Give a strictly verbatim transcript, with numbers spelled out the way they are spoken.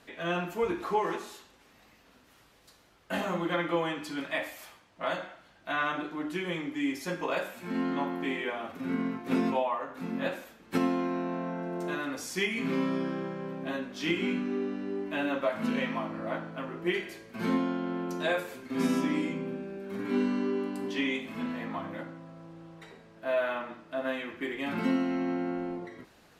And for the chorus, we're going to go into an F, right? And we're doing the simple F, not the, uh, the bar F. And then a C, and G, and then back to A minor, right? And repeat. F, C, G, and A minor. Um, and then you repeat again.